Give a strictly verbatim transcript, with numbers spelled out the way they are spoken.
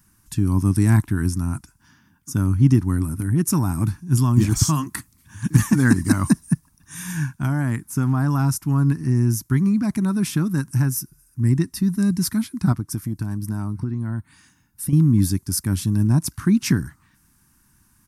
too, although the actor is not. So he did wear leather. It's allowed as long as yes. you're punk. There you go. All right. So my last one is bringing back another show that has made it to the discussion topics a few times now, including our theme music discussion, and that's Preacher.